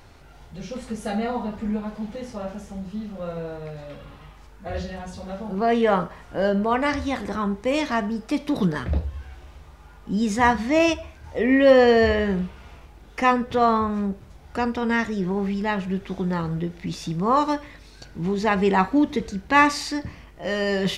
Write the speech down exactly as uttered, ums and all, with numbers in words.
de choses que sa mère aurait pu lui raconter sur la façon de vivre euh, à la génération d'avant. Voyons, euh, mon arrière-grand-père habitait Tournant. Ils avaient le... Quand on, quand on arrive au village de Tournant depuis Simore, vous avez la route qui passe euh,